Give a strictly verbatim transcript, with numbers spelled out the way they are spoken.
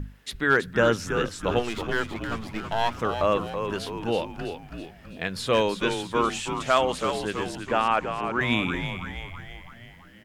Spirit does this. The Holy Spirit becomes the author of this book. And so this verse tells us it is God breathed